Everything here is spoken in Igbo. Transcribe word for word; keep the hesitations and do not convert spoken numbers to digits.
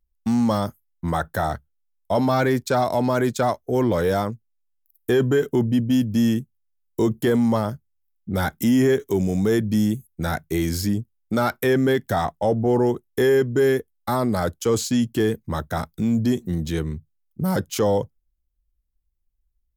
mma maka ọmarịcha ọmarịcha ụlọ ya, ebe obibi dị oke mma na ihe omume dị n'ezi na-eme ka ọ bụrụ ebe a na-achọsi ike maka ndị njem na-achọ